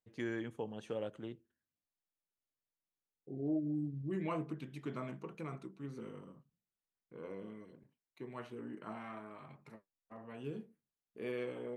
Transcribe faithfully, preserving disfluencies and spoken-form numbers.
une formation à la clé? Oui, moi, je peux te dire que dans n'importe quelle entreprise euh, euh, que moi j'ai eu à tra- travailler,